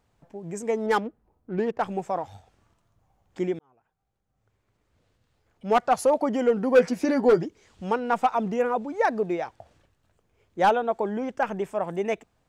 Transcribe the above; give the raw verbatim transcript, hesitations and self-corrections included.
gis nga ñam luy tax mu farox climat la moo tax soo ko jëloon dugal ci frigo bi mën na fa am diran bu yàgg du yàqu yàlla na ko luy tax di farox di nekk